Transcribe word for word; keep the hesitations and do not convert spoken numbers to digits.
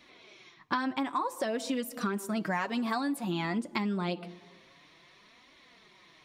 Um, and also, she was constantly grabbing Helen's hand and, like,